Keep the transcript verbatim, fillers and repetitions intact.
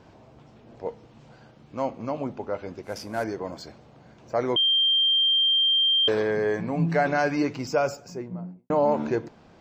po, no, no muy poca gente, casi nadie conoce. Es algo que eh, nunca nadie quizás se imaginó que